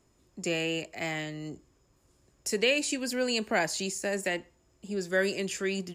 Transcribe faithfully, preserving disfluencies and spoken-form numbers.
day, and today she was really impressed. She says that he was very intrigued